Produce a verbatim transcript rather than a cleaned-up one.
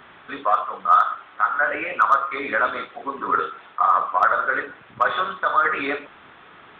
பார்த்தோம்னா தன்னிடையே நமக்கே இளமை புகுந்து விடும். பாடல்களில் பசும் தமிழ்